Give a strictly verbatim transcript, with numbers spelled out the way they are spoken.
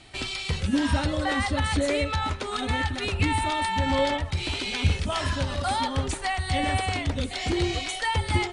Nous allons la chercher avec la puissance de l'eau, la force de l'action et l'esprit de tout.